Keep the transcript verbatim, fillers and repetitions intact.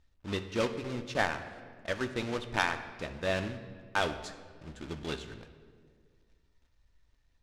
Amid joking and chaff, everything was packed and then out into the blizzard.